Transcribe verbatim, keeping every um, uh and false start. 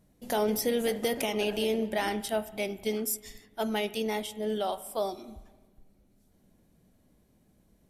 He counselled with the Canadian branch of Dentons, a multinational law firm.